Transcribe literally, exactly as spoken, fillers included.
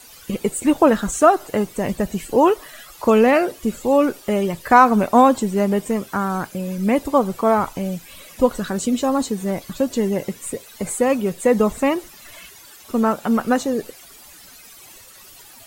הצליחו לחסות את, את התפעול, כולל תפעול יקר מאוד, שזה בעצם המטרו וכל הטורקס החדשים שם, שזה, אני חושבת שזה הישג יוצא דופן. כלומר, מה ש...